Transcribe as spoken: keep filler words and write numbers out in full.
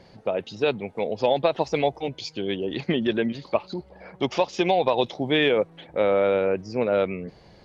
par épisode, donc on, on s'en rend pas forcément compte puisqu'il y a, il y a de la musique partout. Donc forcément, on va retrouver, euh, euh, disons, la,